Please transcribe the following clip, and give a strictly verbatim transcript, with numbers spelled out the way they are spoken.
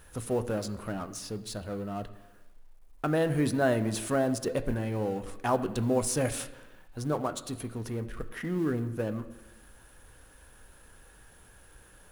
"For four thousand crowns," said Chateau Renaud. "A man whose name is Franz de Epinay or Albert de Morcerf has not much difficulty in procuring them."